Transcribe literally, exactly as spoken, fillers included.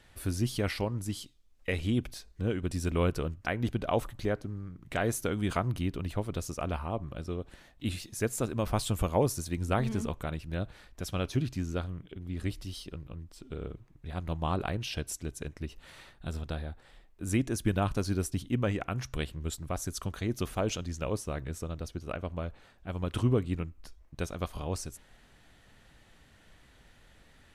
für sich ja schon sich erhebt, ne, über diese Leute und eigentlich mit aufgeklärtem Geist da irgendwie rangeht und ich hoffe, dass das alle haben. Also ich setze das immer fast schon voraus, deswegen sage ich mhm. das auch gar nicht mehr, dass man natürlich diese Sachen irgendwie richtig und, und äh, ja, normal einschätzt letztendlich. Also von daher, seht es mir nach, dass wir das nicht immer hier ansprechen müssen, was jetzt konkret so falsch an diesen Aussagen ist, sondern dass wir das einfach mal, einfach mal drüber gehen und das einfach voraussetzen.